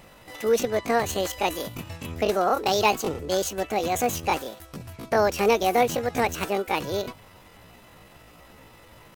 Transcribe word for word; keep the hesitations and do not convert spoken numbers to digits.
두 시부터 세 시까지, 그리고 매일 아침 네 시부터 여섯 시까지, 또 저녁 여덟 시부터 자정까지